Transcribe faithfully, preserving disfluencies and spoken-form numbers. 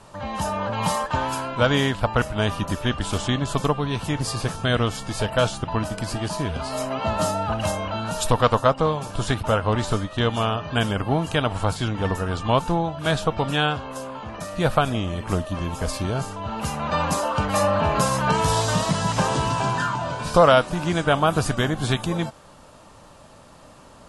Δηλαδή θα πρέπει να έχει τυφλή εμπιστοσύνη στον τρόπο διαχείρισης εκ μέρους της εκάστοτε πολιτικής ηγεσίας. Στο κάτω-κάτω τους έχει παραχωρήσει το δικαίωμα να ενεργούν και να αποφασίζουν για λογαριασμό του μέσω από μια διαφανή εκλογική διαδικασία. Τώρα, τι γίνεται αμάντα στην περίπτωση εκείνη